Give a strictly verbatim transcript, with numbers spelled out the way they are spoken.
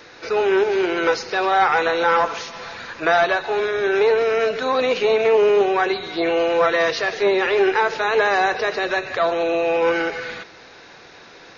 ثم استوى على العرش ما لكم من دونه من ولي ولا شفيع أفلا تتذكرون.